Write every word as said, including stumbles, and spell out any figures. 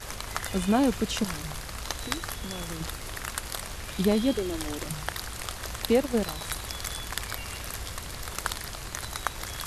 Знаю почему. Я еду на море. Первый раз.